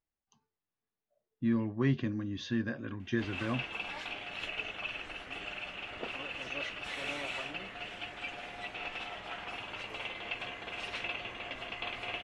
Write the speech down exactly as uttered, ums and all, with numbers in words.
You'll weaken when you see that little Jezebel.